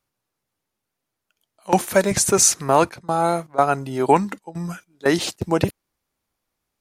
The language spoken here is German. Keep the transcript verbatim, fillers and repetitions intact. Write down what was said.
Auffälligstes Merkmal waren die rundum leicht modifizierten